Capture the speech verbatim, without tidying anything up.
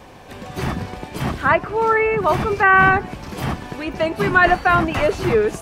Hi Corey, welcome back. We think we might have found the issues.